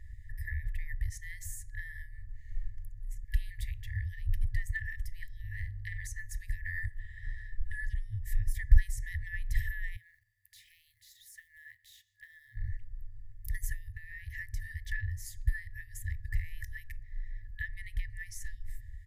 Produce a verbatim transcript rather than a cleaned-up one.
look after your business. Um, it's a game changer. Like, it does not have to be a lot. Ever since we got our, our little foster placement, my time changed so much. Um, and so I had to adjust, but I was like, okay, like, I'm gonna give myself